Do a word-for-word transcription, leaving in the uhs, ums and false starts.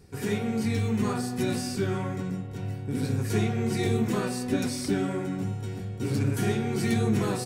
The things you must assume. Those are the things you must assume. Those are the things you must